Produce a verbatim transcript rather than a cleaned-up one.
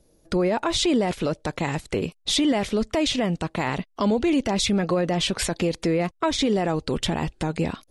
Tója a Schiller Flotta Kft. Schiller Flotta és Rendtakár, a mobilitási megoldások szakértője, a Schiller Autó család tagja.